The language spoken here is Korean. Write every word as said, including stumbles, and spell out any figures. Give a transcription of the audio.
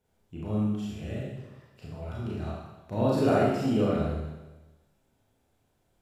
이번 주에 개봉을 합니다. 버즈 라이트이어라는